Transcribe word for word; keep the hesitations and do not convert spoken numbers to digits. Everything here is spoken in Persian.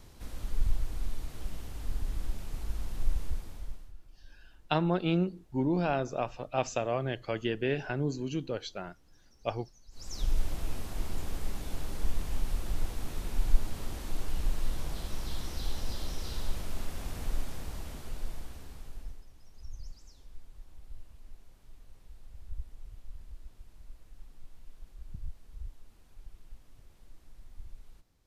اما این گروه از افسران کاگبه هنوز وجود داشتند و حکومت